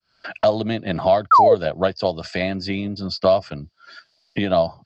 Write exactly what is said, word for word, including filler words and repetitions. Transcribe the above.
element in hardcore that writes all the fanzines and stuff. And, you know,